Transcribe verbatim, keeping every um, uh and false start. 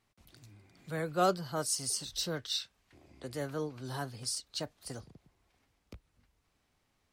Where God has his church, the devil will have his chapel.